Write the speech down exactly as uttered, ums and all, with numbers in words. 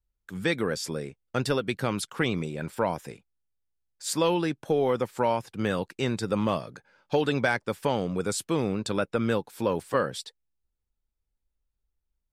vigorously until it becomes creamy and frothy. Slowly pour the frothed milk into the mug, holding back the foam with a spoon to let the milk flow first.